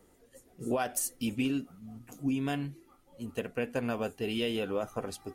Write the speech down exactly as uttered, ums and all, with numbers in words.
Watts y Bill Wyman interpretan la batería y el bajo respectivamente.